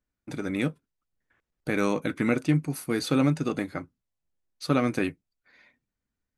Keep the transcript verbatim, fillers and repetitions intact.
entretenido, pero el primer tiempo fue solamente Tottenham, solamente ellos.